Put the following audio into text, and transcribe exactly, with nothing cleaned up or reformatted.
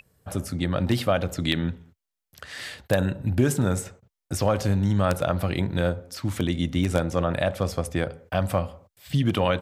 weiterzugeben, an dich weiterzugeben. Denn ein Business sollte niemals einfach irgendeine zufällige Idee sein, sondern etwas, was dir einfach viel bedeutet,